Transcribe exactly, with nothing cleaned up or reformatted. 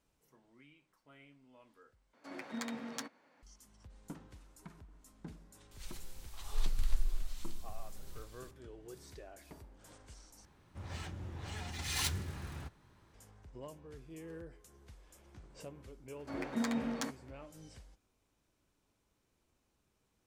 for reclaimed lumber. Ah, the proverbial wood stash. Lumber here, some of it milled in these mountains.